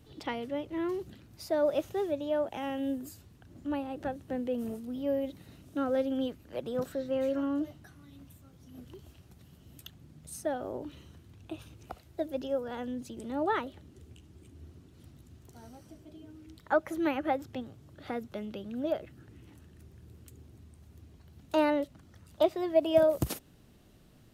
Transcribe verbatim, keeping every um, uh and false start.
tired right now. So if the video ends, my iPad's been being weird, not letting me video for very long. So if the video ends, you know why. Why would the video end? Oh, because my iPad's being has been being weird. And if the video